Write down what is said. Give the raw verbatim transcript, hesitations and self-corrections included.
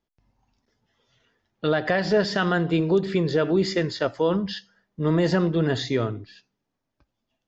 La casa s'ha mantingut fins avui sense fons, només amb donacions.